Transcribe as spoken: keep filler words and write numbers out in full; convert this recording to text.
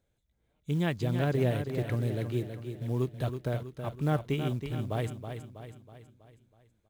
ᱤᱧᱟᱹᱜ ᱡᱟᱸᱜᱟ ᱨᱮᱭᱟᱜ ᱮᱴᱠᱮᱴᱚᱬᱮ ᱞᱟᱹᱜᱤᱫ ᱢᱩᱲᱩᱫ ᱰᱟᱠᱛᱟᱨ ᱟᱯᱱᱟᱨ ᱛᱮ ᱤᱧ ᱴᱷᱮᱱ ᱵᱟᱭ